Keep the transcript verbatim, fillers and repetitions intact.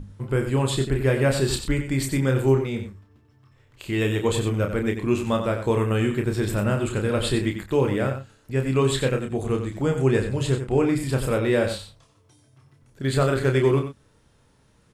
των παιδιών σε πυρκαγιά σε σπίτι στη Μελβούρνη. χίλια διακόσια εβδομήντα πέντε κρούσματα κορονοϊού και τέσσερις θανάτους κατέγραψε η Βικτόρια για δηλώσεις κατά του υποχρεωτικού εμβολιασμού σε πόλεις της Αυστραλίας. Τρεις άνδρες κατηγορούν